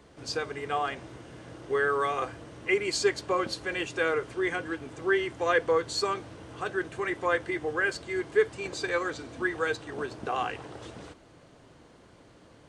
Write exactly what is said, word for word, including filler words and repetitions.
in seventy-nine, where uh, eighty-six boats finished out of three hundred three, five boats sunk, one hundred twenty-five people rescued, fifteen sailors and three rescuers died.